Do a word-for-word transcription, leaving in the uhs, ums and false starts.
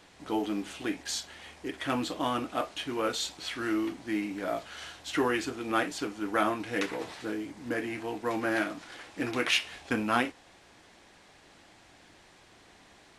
Golden Fleece. It comes on up to us through the uh, stories of the Knights of the Round Table, the medieval roman, in which the knight